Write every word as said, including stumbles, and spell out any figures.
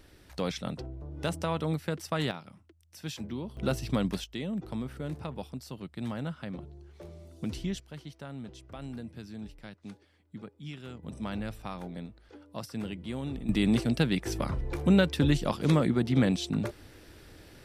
Deutschland. Das dauert ungefähr zwei Jahre. Zwischendurch lasse ich meinen Bus stehen und komme für ein paar Wochen zurück in meine Heimat. Und hier spreche ich dann mit spannenden Persönlichkeiten über ihre und meine Erfahrungen aus den Regionen, in denen ich unterwegs war. Und natürlich auch immer über die Menschen,